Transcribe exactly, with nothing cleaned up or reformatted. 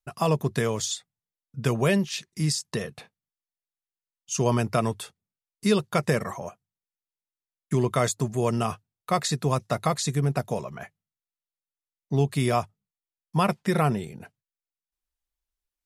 alkuteos The Wench is Dead. Suomentanut Ilkka Terho. Julkaistu vuonna kaksituhattakaksikymmentäkolme. Lukija Martti Ranin.